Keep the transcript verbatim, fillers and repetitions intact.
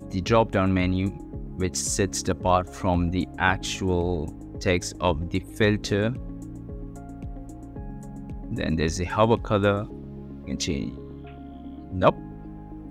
the drop-down menu which sets it apart from the actual text of the filter. Then there's a hover color. You can change. Nope.